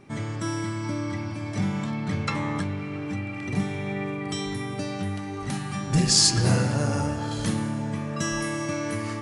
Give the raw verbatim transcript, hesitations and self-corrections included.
This love